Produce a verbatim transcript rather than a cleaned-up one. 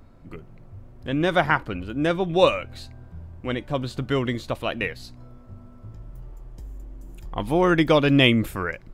Good. It never happens. It never works when it comes to building stuff like this. I've already got a name for it.